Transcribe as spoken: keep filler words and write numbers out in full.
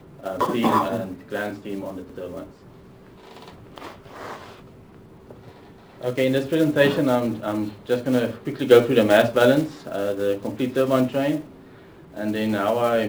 uh, steam and gland steam on the turbines. Okay, in this presentation, I'm, I'm just going to quickly go through the mass balance, uh, the complete turbine train, and then how I